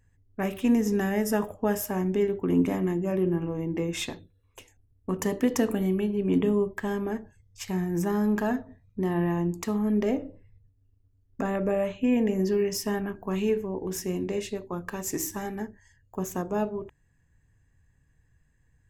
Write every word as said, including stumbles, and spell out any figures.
lakini zinaweza kuwa saa mbili kulingana na gari unaloendesha. Utapita kwenye miji midogo kama Chanzanga na Rantonde. Barabara hii ni nzuri sana, kwa hivyo usiendeshe kwa kasi sana kwa sababu